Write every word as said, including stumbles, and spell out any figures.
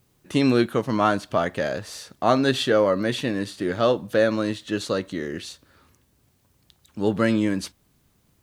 Team Luco for Minds podcast. On this show, our mission is to help families just like yours. We'll bring you inspiration.